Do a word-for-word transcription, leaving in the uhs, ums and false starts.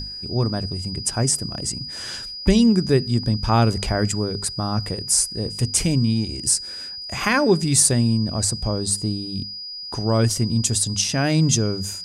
You automatically think it tastes amazing. Being that you've been part of the Carriageworks markets for ten years, how have you seen, I suppose, the growth in interest and change of